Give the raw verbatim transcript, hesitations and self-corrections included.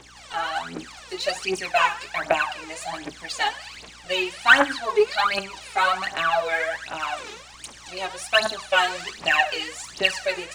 Um, the trustees are back are backing this one hundred percent. The funds will be coming from our, um, we have a special fund that is just for the